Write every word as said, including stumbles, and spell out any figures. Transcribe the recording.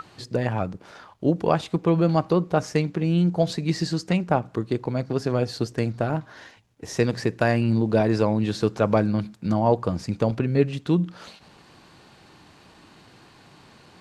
isso dá errado. O, eu acho que o problema todo tá sempre em conseguir se sustentar, porque como é que você vai se sustentar sendo que você está em lugares onde o seu trabalho não, não alcança? Então, primeiro de tudo,